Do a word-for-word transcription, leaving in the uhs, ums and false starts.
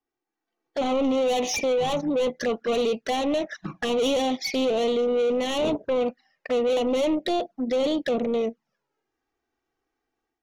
La Universidad Metropolitana había sido eliminada por reglamento del torneo.